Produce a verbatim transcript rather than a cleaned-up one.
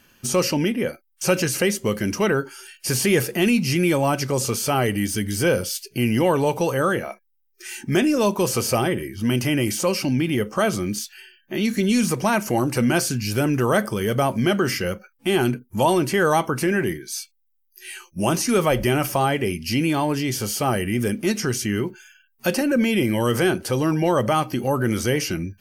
social media, such as Facebook and Twitter, to see if any genealogical societies exist in your local area. Many local societies maintain a social media presence, and you can use the platform to message them directly about membership and volunteer opportunities. Once you have identified a genealogy society that interests you, attend a meeting or event to learn more about the organization